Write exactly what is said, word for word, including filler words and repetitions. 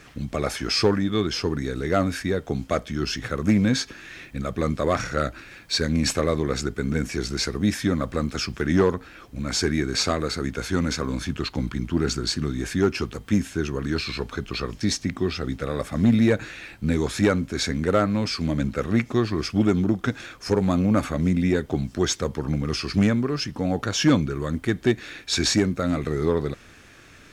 Un palacio sólido, de sobria elegancia, con patios y jardines. En la planta baja se han instalado las dependencias de servicio. En la planta superior, una serie de salas, habitaciones, saloncitos con pinturas del siglo dieciocho, tapices, valiosos objetos artísticos. Habitará la familia, negociantes en grano, sumamente ricos. Los Buddenbrook forman una familia compuesta por numerosos miembros y con ocasión del banquete se sientan alrededor de la